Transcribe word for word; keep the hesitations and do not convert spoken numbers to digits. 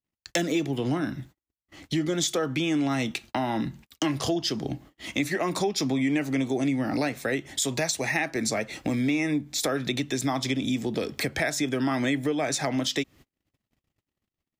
unable to learn. You're going to start being like um uncoachable. And if you're uncoachable, you're never going to go anywhere in life, right? So that's what happens. Like when man started to get this knowledge of good and evil, the capacity of their mind, when they realize how much they